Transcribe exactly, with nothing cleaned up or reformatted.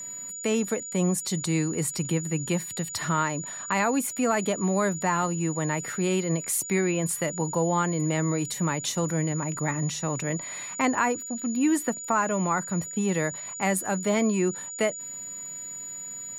favorite things to do is to give the gift of time. I always feel I get more value when I create an experience that will go on in memory to my children and my grandchildren. And I would use the Fado Markham Theatre as a venue that